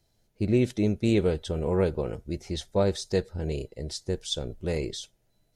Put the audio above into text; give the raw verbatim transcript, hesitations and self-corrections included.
He lived in Beaverton, Oregon with his wife Stephanie and stepson Blaze.